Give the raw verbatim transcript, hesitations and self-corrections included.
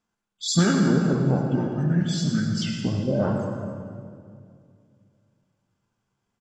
Samuel had not done any swimming for a while.